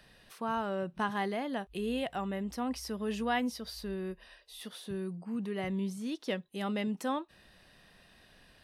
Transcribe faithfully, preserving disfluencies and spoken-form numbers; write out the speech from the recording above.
Euh, parallèles et en même temps qui se rejoignent sur ce, sur ce goût de la musique et en même temps